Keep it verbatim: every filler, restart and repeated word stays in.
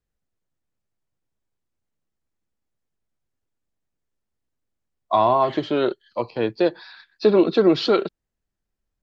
哦，就是 OK，这这种这种设